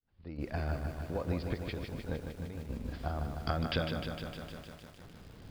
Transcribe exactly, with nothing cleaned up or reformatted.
the uh, what these pictures mean, um, and um,